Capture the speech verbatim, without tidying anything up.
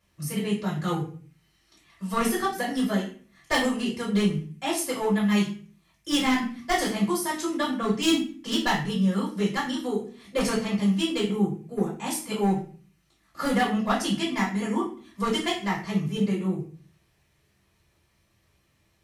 của giê đê pê toàn cầu. Với sức hấp dẫn như vậy, tại hội nghị thượng đỉnh ét xê o năm nay, Iran đã trở thành quốc gia Trung Đông đầu tiên ký bản ghi nhớ về các nghĩa vụ để trở thành thành viên đầy đủ của ét xê o, khởi động quá trình kết nạp Belarus với tư cách là thành viên đầy đủ.